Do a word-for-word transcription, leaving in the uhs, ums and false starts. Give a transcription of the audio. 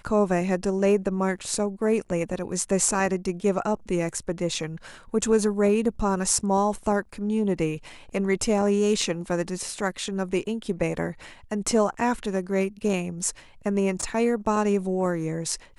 Kove had delayed the march so greatly that it was decided to give up the expedition, which was a raid upon a small Thark community in retaliation for the destruction of the incubator, until after the Great Games, and the entire body of warriors,